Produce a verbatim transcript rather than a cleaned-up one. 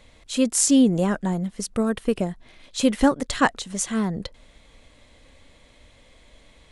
She had seen the outline of his broad figure. She had felt the touch of his hand.